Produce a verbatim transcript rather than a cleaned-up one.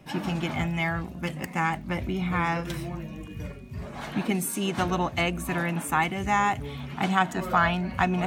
if you can get in there with, with that. But we have, you can see the little eggs that are inside of that. I'd have to find, I mean,